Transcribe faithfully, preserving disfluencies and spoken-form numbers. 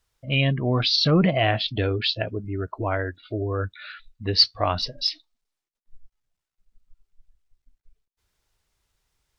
and or soda ash dose that would be required for this process.